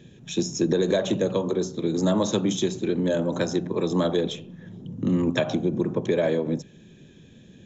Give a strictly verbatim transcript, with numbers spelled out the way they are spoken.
wszyscy delegaci na kongres, których znam osobiście, z którym miałem okazję porozmawiać, taki wybór popierają, więc